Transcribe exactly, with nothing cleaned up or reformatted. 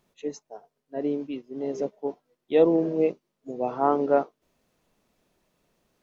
Chester nari mbizi neza ko yari umwe mu bahanga